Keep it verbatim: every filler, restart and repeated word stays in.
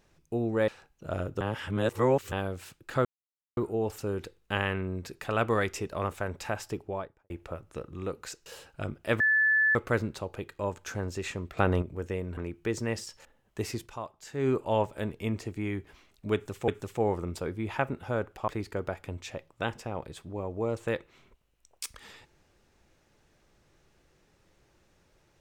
already uh, the Ahmed have co-authored and collaborated on a fantastic white paper that looks um, every present topic of transition planning within any business. This is part two of an interview with the, four, with the four of them. So if you haven't heard part, please go back and check that out. It's well worth it.